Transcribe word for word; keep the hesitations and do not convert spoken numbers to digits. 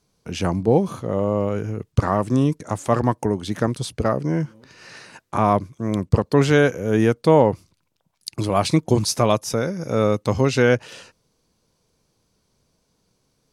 Žamboch, právník a farmakolog. Říkám to správně? A protože je to zvláštní konstelace toho, že